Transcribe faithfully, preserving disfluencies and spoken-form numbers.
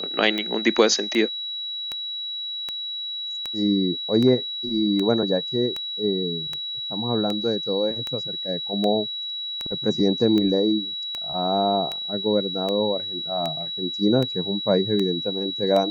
no hay ningún tipo de sentido. Y oye, y bueno, ya que eh, estamos hablando de todo esto acerca de cómo el presidente Milei ha, ha gobernado Argen- a Argentina, que es un país evidentemente grande,